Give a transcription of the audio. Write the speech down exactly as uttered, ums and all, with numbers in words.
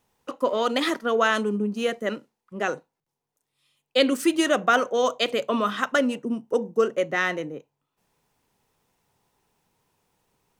ko o nehrata wandu ndu jiyaten ngal e ndu fijira bal o ete omo haɓani ɗum ɓoggol e dande nde